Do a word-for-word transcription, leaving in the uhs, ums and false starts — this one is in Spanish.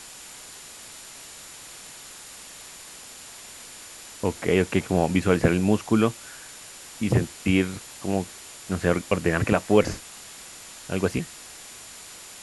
Ok, ok, como visualizar el músculo y sentir como, no sé, ordenar que la fuerza, algo así.